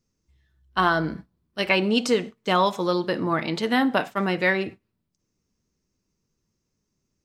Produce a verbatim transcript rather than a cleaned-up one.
Um, like I need to delve a little bit more into them, but from my very